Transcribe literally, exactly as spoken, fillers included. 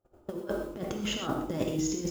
the word betting shop, there is this